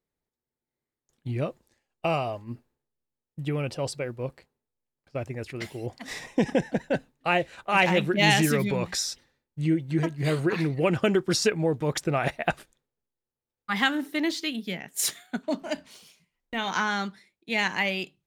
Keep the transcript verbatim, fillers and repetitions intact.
Yep. Um, do you want to tell us about your book? Because I think that's really cool. I I have I written zero you... books. You you you have written one hundred percent more books than I have. I haven't finished it yet. no, um, yeah, I